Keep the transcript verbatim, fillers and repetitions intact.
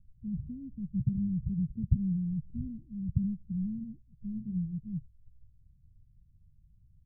La scienza ci ha permesso di scoprire la cura alla penicillina e tanto altro.